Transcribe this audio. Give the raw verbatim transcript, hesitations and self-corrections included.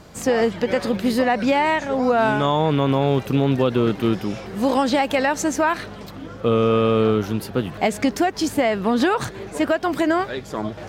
C'est peut-être plus de la bière ou euh... Non, non, non, tout le monde boit de, de, de tout. Vous rangez à quelle heure ce soir ? Euh, je ne sais pas du tout. Est-ce que toi tu sais ? Bonjour, c'est quoi ton prénom ? Alexandre.